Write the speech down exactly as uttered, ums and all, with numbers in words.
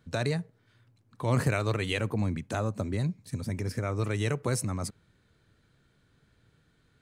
Daria, con Gerardo Reyero como invitado también. Si no saben quién es Gerardo Reyero, pues nada más